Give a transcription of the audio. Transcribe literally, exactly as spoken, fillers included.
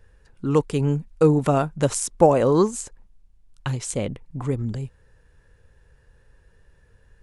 "Looking over the spoils," I said grimly.